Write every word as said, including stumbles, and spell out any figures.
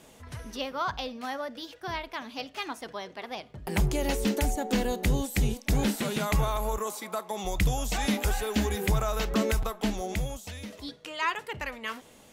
Llegó el nuevo disco de Arcángel que no se pueden perder. No quieres sentarse, pero tú sí, tú sí. Soy abajo, Rosita, como tú sí. Yo seguro y fuera del planeta como Musi. Y claro que terminamos